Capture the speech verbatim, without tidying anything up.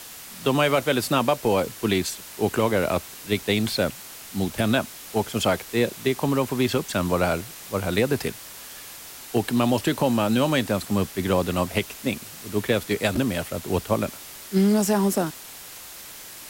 de har ju varit väldigt snabba på polis och åklagare att rikta in sig mot henne. Och som sagt, det, det kommer de få visa upp sen vad det, här, vad det här leder till. Och man måste ju komma, nu har man inte ens kommit upp i graden av häktning. Och då krävs det ju ännu mer för att åtala henne. Mm, vad säger Hansa?